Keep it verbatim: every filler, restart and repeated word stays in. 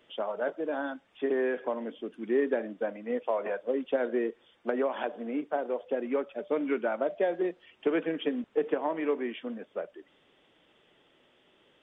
شهادت بدهند که خانم ستوده در این زمینه فعالیت‌هایی کرده و یا هزینه‌ای پرداخت کرده یا کسانی رو دعوت کرده تا بتونیم چنین اتهامی رو به ایشون نسبت بدیم.